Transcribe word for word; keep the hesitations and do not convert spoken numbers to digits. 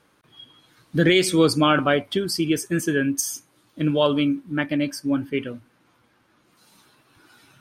The race was marred by two serious incidents involving mechanics, one fatal.